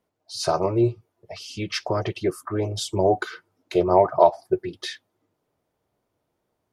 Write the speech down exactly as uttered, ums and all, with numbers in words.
Suddenly, a huge quantity of green smoke came out of the pit.